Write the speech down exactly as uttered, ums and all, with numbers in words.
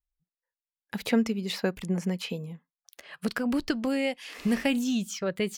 А в чем ты видишь свое предназначение? Вот как будто бы находить вот эти